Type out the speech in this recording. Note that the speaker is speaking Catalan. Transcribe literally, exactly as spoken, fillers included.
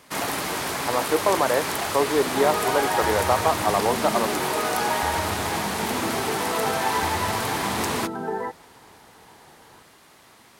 En el seu palmarès sols hi havia una victòria d'etapa a la Volta a Belize.